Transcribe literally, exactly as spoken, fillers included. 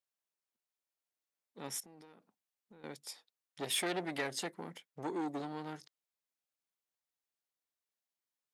Aslında evet. Ya, şöyle bir gerçek var. Bu uygulamalar